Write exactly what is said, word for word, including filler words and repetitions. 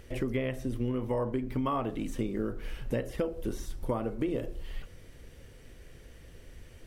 Natural gas is one of our big commodities here. That's helped us quite a bit.